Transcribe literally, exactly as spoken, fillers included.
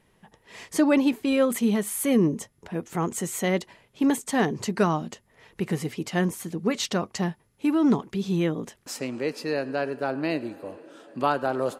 So when he feels he has sinned, Pope Francis said, he must turn to God, because if he turns to the witch doctor, he will not be healed. Se invece di andare dal medico va dallo